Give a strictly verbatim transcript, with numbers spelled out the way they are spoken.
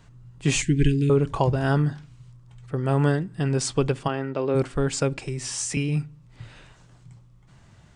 distributed load called M for moment, and this will define the load for subcase C.